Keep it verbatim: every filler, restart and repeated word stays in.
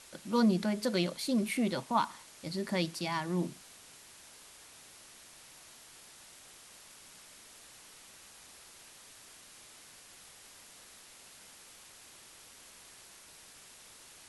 如果你对这个有兴趣的话，也是可以加入。